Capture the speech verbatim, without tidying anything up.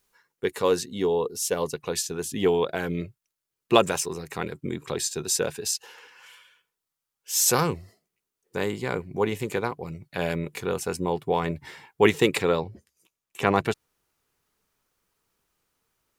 because your cells are close to this, your um, blood vessels are kind of move closer to the surface. So there you go. What do you think of that one? Um, Khalil says mulled wine. What do you think, Khalil? Can I put